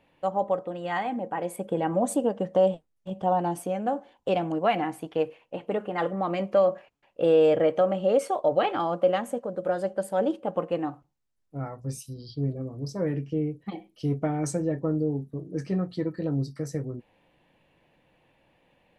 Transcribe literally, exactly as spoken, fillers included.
dos oportunidades, me parece que la música que ustedes estaban haciendo era muy buena, así que espero que en algún momento eh, retomes eso o bueno, o te lances con tu proyecto solista, ¿por qué no? Ah, pues sí, Jimena, vamos a ver qué, qué pasa ya cuando... Es que no quiero que la música se vuelva